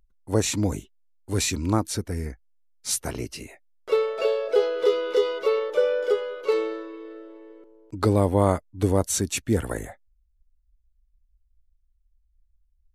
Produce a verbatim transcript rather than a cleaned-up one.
Восьмой. Восемнадцатое столетие. Глава двадцать первая.